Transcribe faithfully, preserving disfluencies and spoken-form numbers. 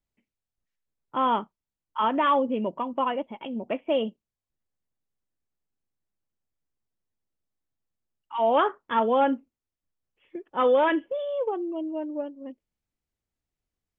Ờ, ở đâu thì một con voi có thể ăn một cái xe? Ủa, à quên, à quên, Hí, quên quên quên quên quên.